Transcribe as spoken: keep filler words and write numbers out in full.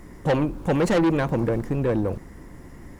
ผมผมไม่ใช่ลิฟต์นะผมเดินขึ้นเดินลง